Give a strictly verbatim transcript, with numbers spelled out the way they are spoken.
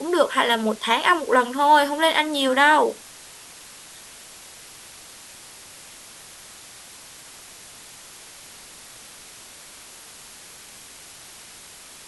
cũng được, hay là một tháng ăn một lần thôi, không nên ăn nhiều đâu.